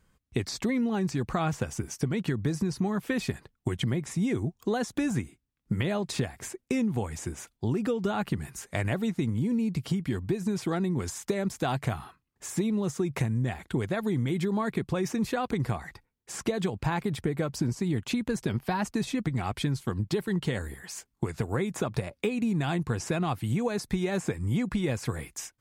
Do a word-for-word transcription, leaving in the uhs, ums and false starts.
It streamlines your processes to make your business more efficient, which makes you less busy. Mail checks, invoices, legal documents, and everything you need to keep your business running with Stamps dot com. Seamlessly connect with every major marketplace and shopping cart. Schedule package pickups and see your cheapest and fastest shipping options from different carriers, with rates up to eighty-nine percent off U S P S and U P S rates.